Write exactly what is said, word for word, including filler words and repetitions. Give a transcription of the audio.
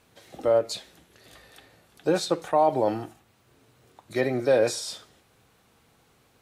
but there's a problem getting this